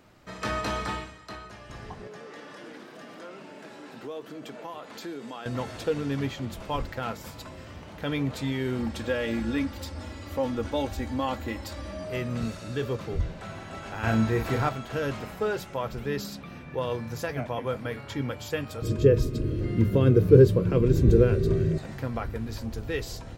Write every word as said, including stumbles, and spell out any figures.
Welcome to part two of my Nocturnal Emissions podcast, coming to you today linked from the Baltic Market in Liverpool. And if you haven't heard the first part of this, well, the second part won't make too much sense. I suggest you find the first one, have a listen to that, and come back and listen to this.